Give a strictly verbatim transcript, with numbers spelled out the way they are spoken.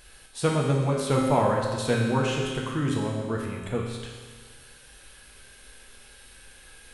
Some of them went so far as to send warships to cruise along the Riffian coast.